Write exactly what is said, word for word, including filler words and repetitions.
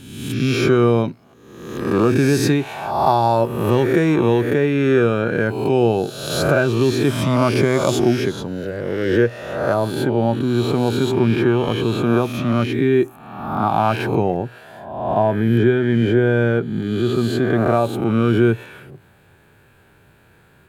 ty věci a velký, velký jako stres byl z těch přijímaček a zkoušek samozřejmě, takže já si pamatuju, že jsem vlastně skončil a šel jsem dělat přijímačky na Ačko a vím, že, vím, že, vím, že jsem si tenkrát vzpomněl, že